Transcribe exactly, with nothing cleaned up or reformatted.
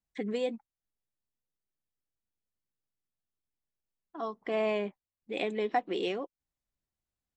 thành viên. Ok, để em lên phát biểu.